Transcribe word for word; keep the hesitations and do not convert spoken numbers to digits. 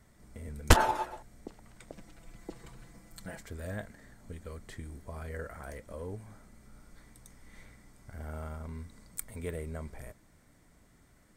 in the middle. After that, we go to wire I O um, and get a numpad.